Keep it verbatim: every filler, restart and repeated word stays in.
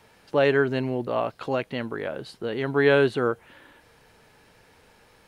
Later, then we'll uh, collect embryos. The embryos are